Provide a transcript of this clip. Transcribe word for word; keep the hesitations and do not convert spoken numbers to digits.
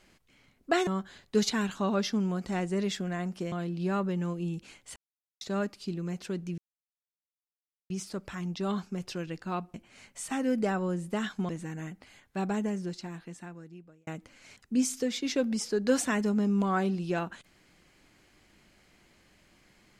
بعد دوچرخه هاشون منتظرشونن که مایلیا به نوعی صد و هشتاد کیلومتر و دویست و پنجاه متر رکاب صد و دوازده مایل بزنن و بعد از دوچرخه سواری باید بیست و شش و بیست و دو صدم مایل یا